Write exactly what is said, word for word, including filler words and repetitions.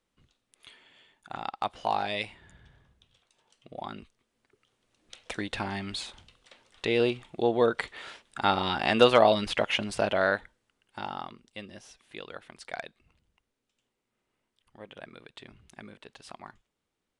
uh, apply one three times daily will work. Uh, and those are all instructions that are um, in this field reference guide. Where did I move it to? I moved it to somewhere.